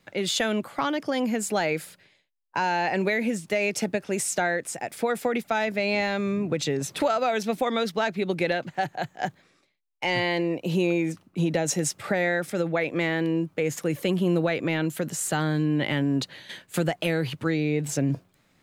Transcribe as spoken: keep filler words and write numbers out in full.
is shown chronicling his life uh, and where his day typically starts at four forty-five a.m., which is twelve hours before most black people get up. And he he does his prayer for the white man, basically thanking the white man for the sun and for the air he breathes. And